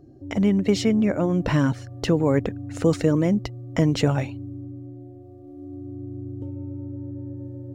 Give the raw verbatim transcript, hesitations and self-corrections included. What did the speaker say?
and envision your own path toward fulfillment and joy.